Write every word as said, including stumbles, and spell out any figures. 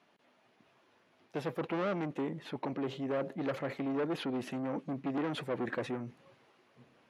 Desafortunadamente, su complejidad y la fragilidad de su diseño impidieron su fabricación.